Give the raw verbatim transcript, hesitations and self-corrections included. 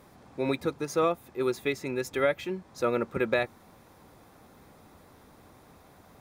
When we took this off, it was facing this direction, so I'm going to put it back